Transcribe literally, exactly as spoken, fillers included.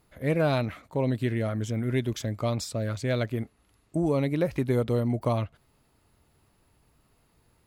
erään kolmikirjaimisen yrityksen kanssa ja sielläkin U N-lehtitietojen mukaan